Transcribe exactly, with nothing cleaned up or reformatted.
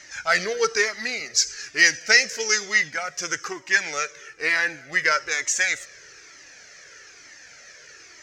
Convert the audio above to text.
I know what that means. And thankfully we got to the Cook Inlet and we got back safe.